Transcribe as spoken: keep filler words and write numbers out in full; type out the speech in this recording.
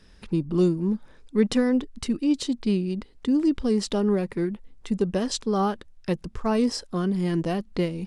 Bloom returned to each deed duly placed on record to the best lot at the price on hand that day.